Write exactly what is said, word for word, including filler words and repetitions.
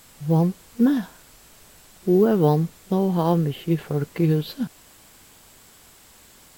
vant med. Hun er vant med å ha mye folk i huset.